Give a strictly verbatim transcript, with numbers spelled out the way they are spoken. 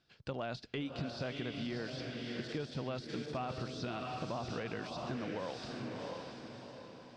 The last eight consecutive years, this goes to less than five percent of operators in the world.